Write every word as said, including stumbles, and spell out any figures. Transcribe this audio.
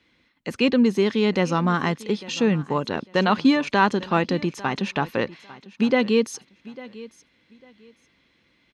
Es geht um die Serie Der Sommer, als ich schön wurde. Denn auch hier startet heute die zweite Staffel. Wieder geht's